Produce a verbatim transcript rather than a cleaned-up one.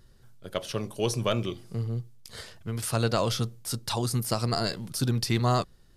Da gab es schon einen großen Wandel. Mhm. Mir fallen da auch schon zu tausend Sachen an, zu dem Thema.